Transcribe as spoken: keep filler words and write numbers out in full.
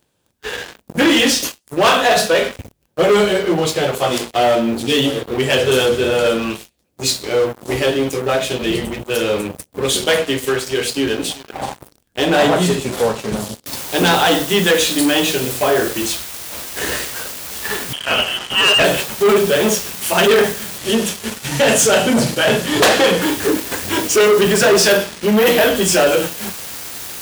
There is one aspect. Oh no, it, it was kind of funny. Um, today we had the, the um, this, uh, we had the introduction day with the um, prospective first year students, and I did and I did actually mention the fire pits. Full tense, fire pit. That sounds bad. So because I said you may help each other.